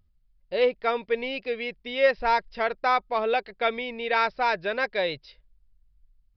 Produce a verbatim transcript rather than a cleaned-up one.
एहि कम्पनीक वित्तीय साक्षरता पहलक कमी निराशाजनक अछि।